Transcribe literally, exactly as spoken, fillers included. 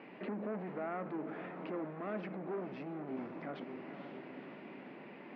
Aqui um convidado que é o Mágico Goldini.